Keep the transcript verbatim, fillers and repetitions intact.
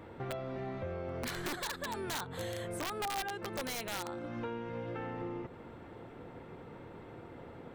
なそんな笑うことねえが。